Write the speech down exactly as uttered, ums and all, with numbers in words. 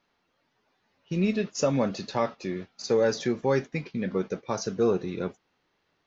He needed someone to talk to so as to avoid thinking about the possibility of